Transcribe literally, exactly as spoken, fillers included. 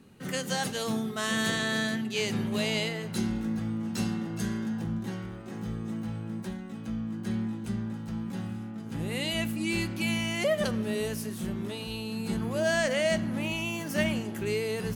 'Cause I don't mind getting wet. If you get a message from me and what it means ain't clear to